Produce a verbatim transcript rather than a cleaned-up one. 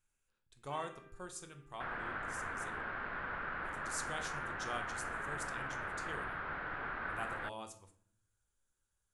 to guard the person and property of the citizen, that the discretion of the judge is the first engine of tyranny, and that the laws of a